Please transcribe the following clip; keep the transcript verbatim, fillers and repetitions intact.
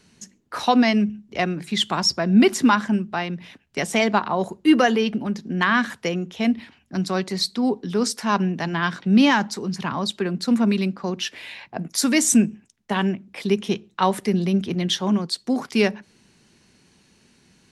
kommen. Ähm, viel Spaß beim Mitmachen, beim ja selber auch überlegen und nachdenken. Und solltest du Lust haben, danach mehr zu unserer Ausbildung zum Familiencoach äh, zu wissen, dann klicke auf den Link in den Shownotes, buch dir